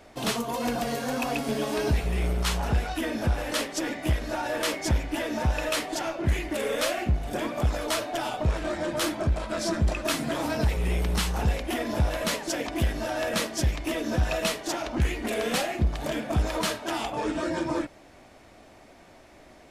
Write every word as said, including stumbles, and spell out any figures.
Todo con el baile del Michael. A la izquierda, derecha, izquierda, derecha, izquierda, derecha, brinque. Den par de vueltas, baila que brinca para que se entienda. Al aire, a la izquierda, derecha, izquierda, derecha, izquierda, derecha, brinque. Den par de vueltas, baila que brinca.